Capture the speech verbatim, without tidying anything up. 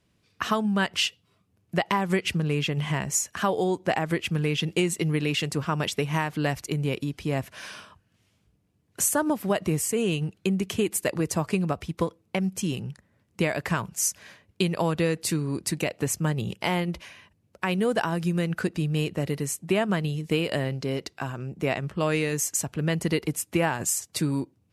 how much the average Malaysian has, how old the average Malaysian is in relation to how much they have left in their E P F. Some of what they're saying indicates that we're talking about people emptying their accounts in order to, to get this money. And I know the argument could be made that it is their money, they earned it, um, their employers supplemented it, it's theirs to